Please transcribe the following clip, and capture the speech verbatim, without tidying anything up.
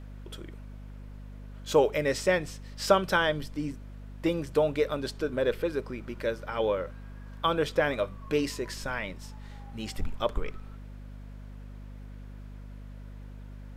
to you. So in a sense, sometimes these things don't get understood metaphysically because our understanding of basic science needs to be upgraded.